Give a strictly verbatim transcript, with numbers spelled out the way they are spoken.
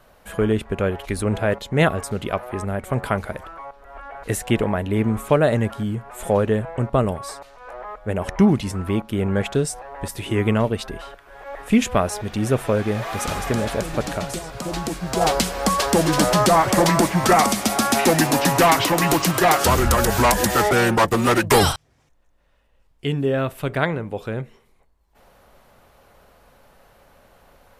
Fröhlich bedeutet Gesundheit mehr als nur die Abwesenheit von Krankheit. Es geht um ein Leben voller Energie, Freude und Balance. Wenn auch du diesen Weg gehen möchtest, bist du hier genau richtig. Viel Spaß mit dieser Folge des Aus dem F F Podcasts. In der vergangenen Woche